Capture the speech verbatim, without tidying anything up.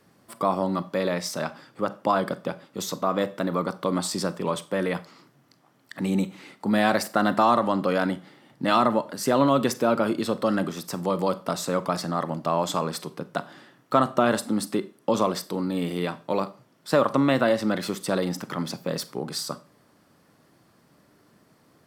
Hongan peleissä ja hyvät paikat, ja jos sataa vettä, niin voi katsoa myös sisätiloissa peliä. Niin, niin, kun me järjestetään näitä arvontoja, niin ne arvo, siellä on oikeasti aika iso todennäköisyys, että se voi voittaa, jos sä jokaisen arvontaan osallistut, että kannattaa ehdottomasti osallistua niihin ja olla, seurata meitä esimerkiksi just siellä Instagramissa ja Facebookissa.